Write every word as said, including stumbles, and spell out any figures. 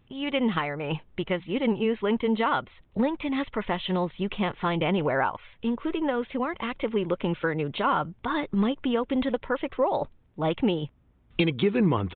You didn't hire me because you didn't use LinkedIn Jobs. LinkedIn has professionals you can't find anywhere else, including those who aren't actively looking for a new job, but might be open to the perfect role, like me. In a given month,